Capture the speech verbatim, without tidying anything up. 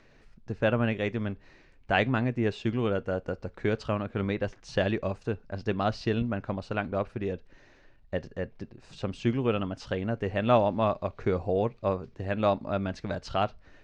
det fatter man ikke rigtigt, men der er ikke mange af de her cykelrytter, der, der, der kører tre hundrede kilometer særlig ofte. Altså det er meget sjældent, man kommer så langt op, fordi at, at, at det, som cykelrytter, når man træner, det handler om at, at køre hårdt, og det handler om, at man skal være træt.